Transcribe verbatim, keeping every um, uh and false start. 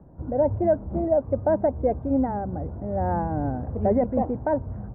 Verá, ¿qué es lo que pasa? Que aquí en la, en la calle principal